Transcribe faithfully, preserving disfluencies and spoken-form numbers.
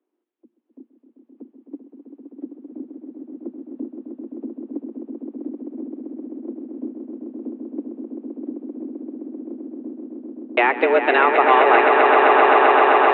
Acting with an alcohol like